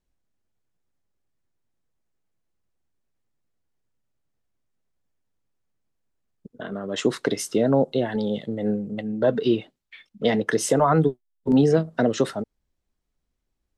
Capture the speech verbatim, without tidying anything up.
انا بشوف كريستيانو يعني من من باب ايه، يعني كريستيانو عنده ميزه انا بشوفها.